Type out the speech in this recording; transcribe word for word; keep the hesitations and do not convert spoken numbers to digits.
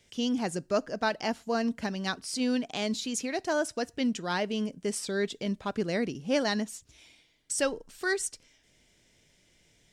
King has a book about F one coming out soon, and she's here to tell us what's been driving this surge in popularity. Hey, Alanis. So first,